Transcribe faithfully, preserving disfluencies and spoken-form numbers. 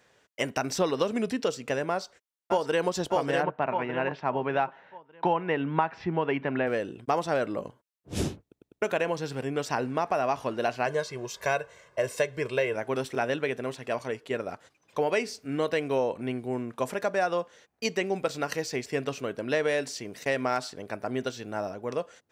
en tan solo dos minutitos y que además podremos spamear para rellenar esa bóveda con el máximo de item level. Vamos a verlo. Lo que haremos es venirnos al mapa de abajo, el de las arañas, y buscar el Zekbir Lair, ¿de acuerdo? Es la delve que tenemos aquí abajo a la izquierda. Como veis, no tengo ningún cofre capeado y tengo un personaje seiscientos uno item level, sin gemas, sin encantamientos, sin nada, ¿de acuerdo?